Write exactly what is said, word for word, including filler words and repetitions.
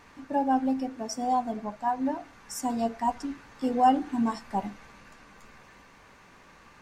Es probable que proceda del vocablo "Sayacatl", igual a máscara.